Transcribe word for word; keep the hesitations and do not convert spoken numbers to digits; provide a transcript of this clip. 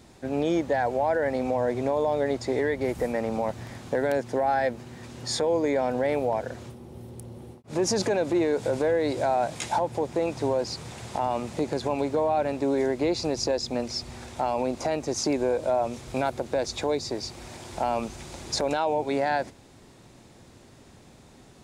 need that water anymore. You no longer need to irrigate them anymore. They're going to thrive solely on rainwater. This is going to be a, a very uh, helpful thing to us um, because when we go out and do irrigation assessments, uh, we tend to see the um, not the best choices. Um, so now what we have